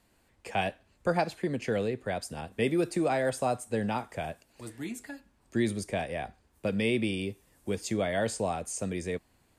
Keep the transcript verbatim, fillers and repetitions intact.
cut, perhaps prematurely, perhaps not. Maybe with two I R slots, they're not cut. Was Breeze cut? Breeze was cut, yeah. But maybe with two I R slots, somebody's able